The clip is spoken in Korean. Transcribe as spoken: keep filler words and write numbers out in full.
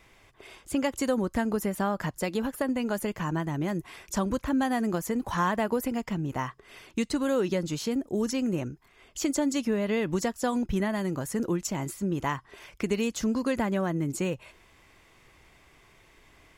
생각지도 못한 곳에서 갑자기 확산된 것을 감안하면 정부 탓만 하는 것은 과하다고 생각합니다. 유튜브로 의견 주신 오직님. 신천지 교회를 무작정 비난하는 것은 옳지 않습니다. 그들이 중국을 다녀왔는지